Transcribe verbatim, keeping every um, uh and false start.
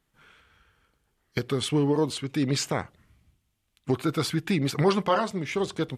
Это своего рода святые места. Вот это святые места. Можно по-разному еще раз к этому